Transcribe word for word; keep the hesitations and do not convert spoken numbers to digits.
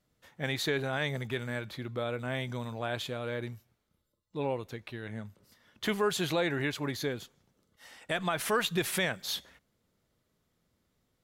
And he says, I ain't going to get an attitude about it, and I ain't going to lash out at him. The Lord will take care of him. Two verses later, here's what he says. At my first defense,